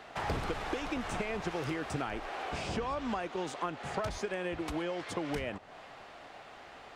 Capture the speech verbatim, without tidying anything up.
The big intangible here tonight, Shawn Michaels' unprecedented will to win.